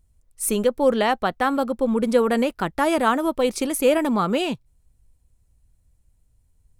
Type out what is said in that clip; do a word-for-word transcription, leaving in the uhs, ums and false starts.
சிங்கப்பூர்ல பத்தாம் வகுப்பு முடிஞ்ச உடனே கட்டாய ராணுவ பயிற்சில சேரணுமாமே.